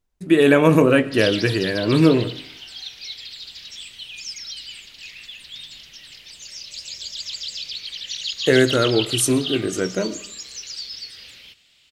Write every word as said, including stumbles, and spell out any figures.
bir eleman olarak geldi yani, anladın mı? Evet abi, o kesinlikle öyle zaten.